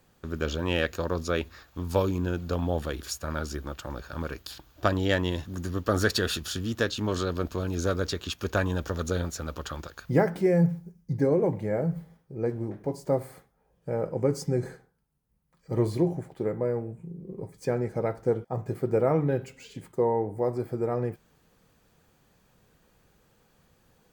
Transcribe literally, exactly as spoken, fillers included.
wydarzenie jako rodzaj wojny domowej w Stanach Zjednoczonych Ameryki. Panie Janie, gdyby pan zechciał się przywitać i może ewentualnie zadać jakieś pytanie naprowadzające na początek. Jakie ideologie legły u podstaw obecnych rozruchów, które mają oficjalnie charakter antyfederalny czy przeciwko władzy federalnej?